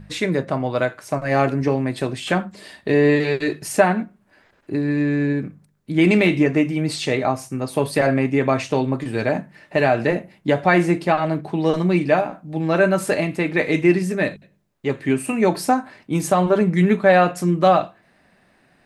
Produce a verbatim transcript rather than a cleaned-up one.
Şimdi tam olarak sana yardımcı olmaya çalışacağım. Ee, sen e, yeni medya dediğimiz şey aslında sosyal medya başta olmak üzere herhalde yapay zekanın kullanımıyla bunlara nasıl entegre ederiz mi yapıyorsun, yoksa insanların günlük hayatında